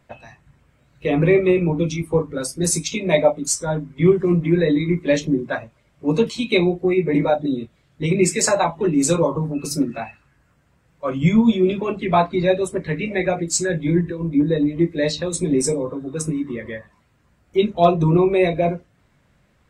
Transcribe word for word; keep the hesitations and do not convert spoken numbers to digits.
कैमरे में मोटो जी four plus में सोलह मेगापिक्सल का dual tone dual LED flash मिलता है, वो तो ठीक है, वो कोई बड़ी बात नहीं है, लेकिन इसके साथ आपको लेजर ऑटो फोकस मिलता है। और यू यूनिकॉर्न की बात की जाए तो उसमें तेरह मेगापिक्सल का dual tone dual LED flash है, उसमें लेजर ऑटो फोकस नहीं दिया गया है। इन ऑल दोनों में अगर